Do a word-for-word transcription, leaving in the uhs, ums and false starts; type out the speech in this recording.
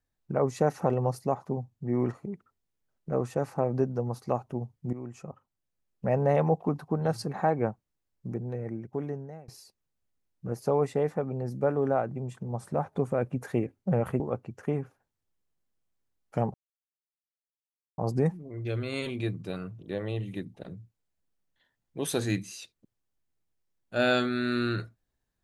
لو شافها لمصلحته بيقول خير، لو شافها ضد مصلحته بيقول شر. مع ان هي ممكن تكون مم. نفس الحاجة بين لكل الناس، بس هو شايفها بالنسبة له لا دي مش لمصلحته، فأكيد خير، آه، خير وأكيد خير. فاهم قصدي؟ جميل جدا، جميل جدا. بص يا سيدي، أم